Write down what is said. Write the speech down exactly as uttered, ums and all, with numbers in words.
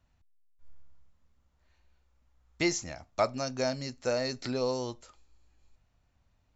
песня под ногами тает лед